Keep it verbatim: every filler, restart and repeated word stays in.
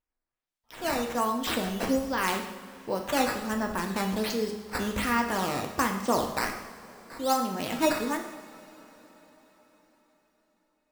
最终选出来我最喜欢的版本就是吉他的伴奏版，希望你们也会喜欢。